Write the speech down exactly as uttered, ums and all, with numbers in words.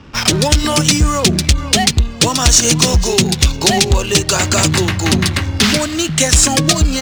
One no hero. Wọ́n máa ṣe gógó, kó wọlé kàkà gógó. Mo ní kẹsàn-án wó yẹn.